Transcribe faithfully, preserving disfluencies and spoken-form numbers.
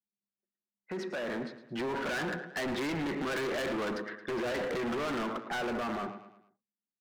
His parents, Joe Frank and Jane McMurray Edwards, reside in Roanoke, Alabama.